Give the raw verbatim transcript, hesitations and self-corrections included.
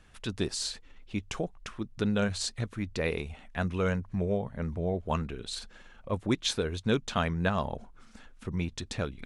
After this, he talked with the nurse every day and learned more and more wonders, of which there is no time now for me to tell you.